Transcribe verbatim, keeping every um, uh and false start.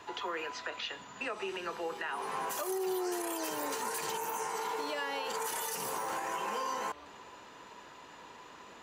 Laboratory inspection. We are beaming aboard now. Oh! Yikes.